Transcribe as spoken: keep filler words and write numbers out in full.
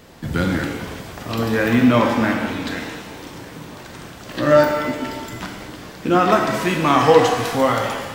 You've been here. Oh yeah, you know it's not going to take. All right. You know, I'd like to feed my horse before I